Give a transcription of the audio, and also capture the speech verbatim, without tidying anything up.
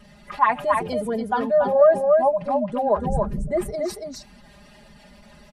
Practice is when thunder roars, go indoors. This is